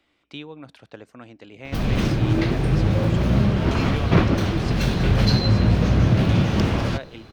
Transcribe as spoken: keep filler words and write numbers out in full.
en nuestros teléfonos inteligentes. Y